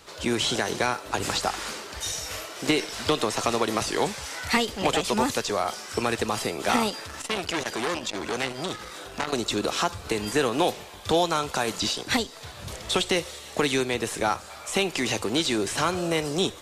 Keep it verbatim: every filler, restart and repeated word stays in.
いう被害がありました。でどんどん遡りますよ。はい、もうちょっと僕たちは生まれてませんが、はい、せんきゅうひゃくよんじゅうよねんにマグニチュード はってんゼロ の東南海地震、はい、そしてこれ有名ですがせんきゅうひゃくにじゅうさんねんに